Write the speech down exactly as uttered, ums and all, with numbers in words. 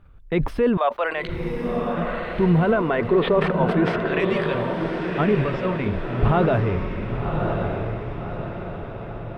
Excel वापरण्याची तुम्हाला Microsoft office खरेदी करणे आणि बसवणे भाग आहे.